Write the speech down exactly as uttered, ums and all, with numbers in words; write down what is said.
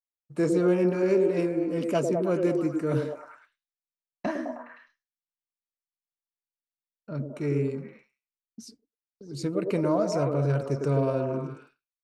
Te estoy poniendo el, el, el caso hipotético. Ok. Sí, porque no vas a pasarte todo.